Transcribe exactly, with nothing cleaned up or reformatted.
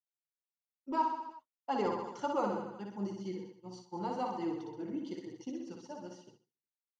Bah, allez hop, très bonne, répondit-il, lorsqu'on hasardait autour de lui quelques timides observations.